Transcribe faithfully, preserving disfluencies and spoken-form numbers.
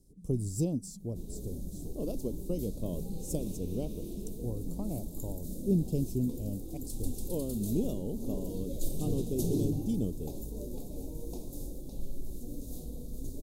presents what it stands for. Oh, that's what Frege called sense and reference. Or Carnap called intention and extension. Or Mill called connotation and denotation.